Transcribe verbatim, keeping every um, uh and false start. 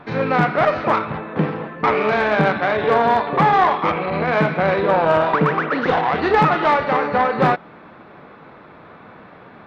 是那个酸，嗯哎还有啊嗯哎还有，呀呀呀呀呀呀。